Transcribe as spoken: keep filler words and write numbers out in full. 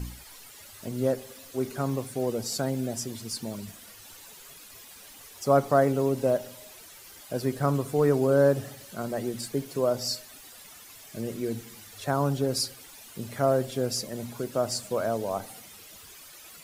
And yet we come before the same message this morning. So I pray, Lord, that as we come before your word, um, that you would speak to us and that you would challenge us, encourage us, and equip us for our life.